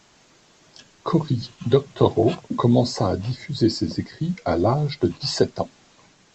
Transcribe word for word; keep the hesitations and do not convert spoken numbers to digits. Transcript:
Cory Doctorow commença à diffuser ses écrits à l'âge de dix-sept ans.